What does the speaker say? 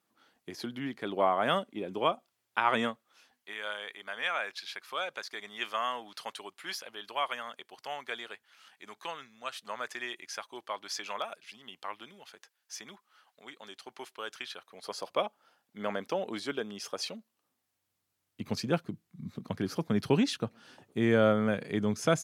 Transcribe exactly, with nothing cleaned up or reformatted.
Et celui qui a le droit à rien, il a le droit à rien. Et, euh, et ma mère, elle, chaque fois, parce qu'elle gagnait vingt ou trente euros de plus, avait le droit à rien. Et pourtant, on galérait. Et donc, quand moi, je suis devant ma télé et que Sarko parle de ces gens-là, je me dis, mais il parle de nous, en fait. C'est nous. Oui, on est trop pauvres pour être riches, c'est-à-dire qu'on ne s'en sort pas. Mais en même temps, aux yeux de l'administration, ils considèrent que, qu'en quelque sorte, qu'on est trop riches, quoi. Et, euh, et donc ça,